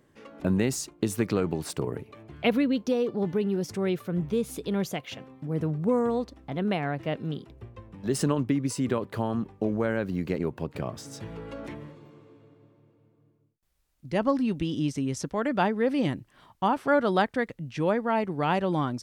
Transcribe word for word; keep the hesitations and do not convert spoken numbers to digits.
And this is The Global Story. Every weekday, we'll bring you a story from this intersection, where the world and America meet. Listen on b b c dot com or wherever you get your podcasts. W B E Z is supported by Rivian. Off-road electric joyride ride-alongs